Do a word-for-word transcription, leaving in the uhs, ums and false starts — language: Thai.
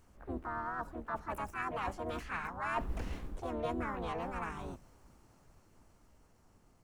คุณปอคุณปอพอจะทราบแล้วใช่ไหมคะว่าที่เอ็มเรียกมาวันนี้เรื่องอะไร